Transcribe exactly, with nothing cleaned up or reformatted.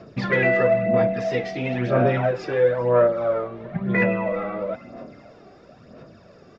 It's been from like the sixties or something, I'd say, or um, you know. Uh,